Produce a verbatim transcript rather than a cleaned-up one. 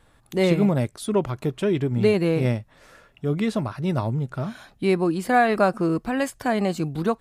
네. 지금은 X로 바뀌었죠, 이름이. 네네. 예. 여기에서 많이 나옵니까? 예, 뭐 이스라엘과 그 팔레스타인의 지금 무력